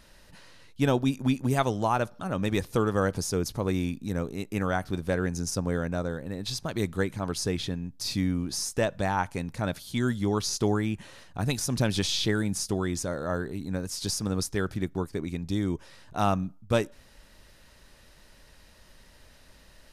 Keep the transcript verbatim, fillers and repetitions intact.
you know, we, we, we have a lot of, I don't know, maybe a third of our episodes probably, you know, interact with veterans in some way or another. And it just might be a great conversation to step back and kind of hear your story. I think sometimes just sharing stories are, are you know, it's just some of the most therapeutic work that we can do. Um, but